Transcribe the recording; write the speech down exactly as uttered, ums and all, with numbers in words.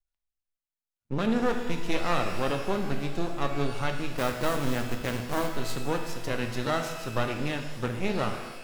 Menurut P K R, walaupun begitu Abdul Hadi gagal menyatakan hal tersebut secara jelas, sebaliknya berhelak